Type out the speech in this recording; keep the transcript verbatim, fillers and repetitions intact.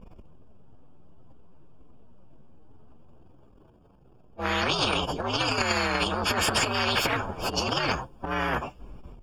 Oui, oui, oui, euh, ils vont faire s'entraîner avec ça, c'est génial.